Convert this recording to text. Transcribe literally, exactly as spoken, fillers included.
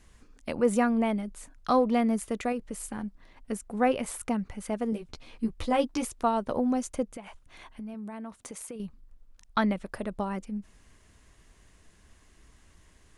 It was young Leonard's, old Leonard's the draper's son, as great a scamp as ever lived, who plagued his father almost to death and then ran off to sea. I never could abide him.